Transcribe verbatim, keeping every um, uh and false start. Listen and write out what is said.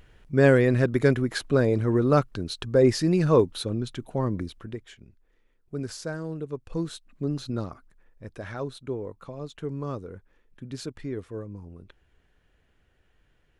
Marian had begun to explain her reluctance to base any hopes on Mister Quarmby's prediction, when the sound of a postman's knock at the house door caused her mother to disappear for a moment.